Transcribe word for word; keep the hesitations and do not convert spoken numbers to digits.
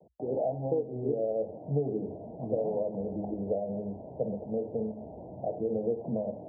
I'm going to be uh, moving, so I'm going to be resigning from the commission at the end of this month.